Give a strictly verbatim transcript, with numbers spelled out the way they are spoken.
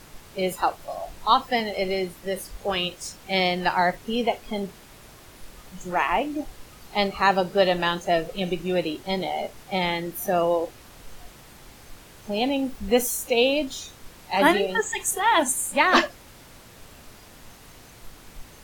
is helpful. Often it is this point in the R F P that can drag and have a good amount of ambiguity in it. And so planning this stage as planning you, the success. Yeah.